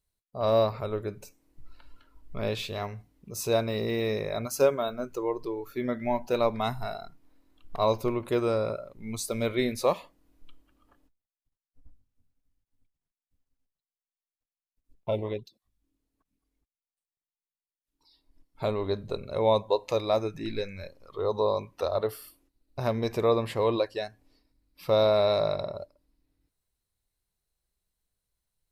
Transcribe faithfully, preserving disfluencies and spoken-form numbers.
اه حلو جدا. ماشي يا عم. بس يعني ايه، انا سامع ان انت برضو في مجموعة بتلعب معاها على طول وكده، مستمرين صح؟ حلو جدا. حلو جدا، اوعى تبطل العادة دي، لان الرياضة انت عارف اهمية الرياضة، مش هقولك يعني. ف